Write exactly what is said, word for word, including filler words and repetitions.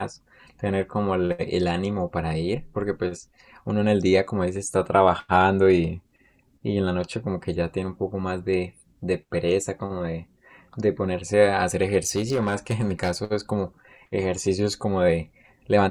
tener como el, el ánimo para ir, porque pues uno en el día, como dice, está trabajando y, y en la noche como que ya tiene un poco más de, de pereza, como de, de ponerse a hacer ejercicio, más que en mi caso es como ejercicios como de